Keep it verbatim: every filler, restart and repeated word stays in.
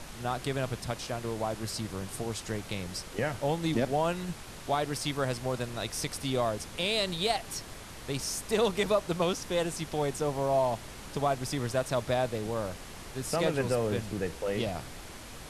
not giving up a touchdown to a wide receiver in four straight games. Yeah. Only yep. one wide receiver has more than like sixty yards, and yet they still give up the most fantasy points overall to wide receivers. That's how bad they were. The Some of it, though, been, is who they played. Yeah.